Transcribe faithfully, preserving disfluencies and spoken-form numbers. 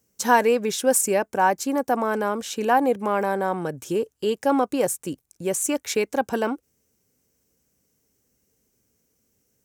झारे विश्वस्य प्राचीनतमानां शिलानिर्माणानां मध्ये एकम् अपि अस्ति, यस्य क्षेत्रफलं